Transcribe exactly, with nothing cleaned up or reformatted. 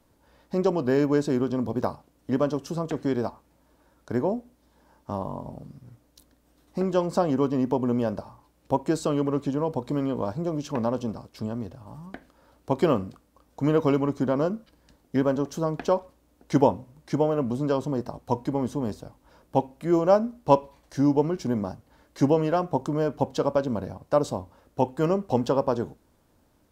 행정부 내부에서 이루어지는 법이다. 일반적 추상적 규율이다. 그리고 어, 행정상 이루어진 입법을 의미한다. 법규성 유무를 기준으로 법규명령과 행정규칙으로 나눠진다. 중요합니다. 법규는 국민의 권리물을 규율하는 일반적 추상적 규범. 규범에는 무슨 자가 숨어있다? 법규범이 숨어있어요. 법규란 법규범을 줄임말. 규범이란 법규범의 법자가 빠진 말이에요. 따라서 법규는 범자가 빠지고